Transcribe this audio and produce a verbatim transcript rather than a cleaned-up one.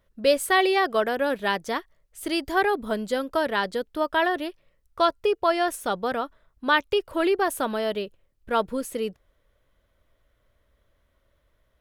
ବେଶାଳିଆଗଡ଼ର ରାଜା ଶ୍ରୀଧର ଭଞ୍ଜଙ୍କ ରାଜତ୍ୱ କାଳରେ କତିପୟ ଶବର ମାଟି ଖୋଳିବା ସମୟରେ ପ୍ରଭୁ ଶ୍ରୀ